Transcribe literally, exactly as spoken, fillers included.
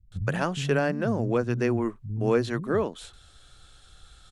But how should I know whether they were boys or girls?